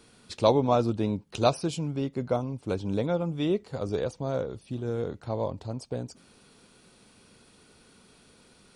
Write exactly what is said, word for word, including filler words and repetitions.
Ich glaube mal so den klassischen Weg gegangen, vielleicht einen längeren Weg. Also erstmal viele Cover- und Tanzbands.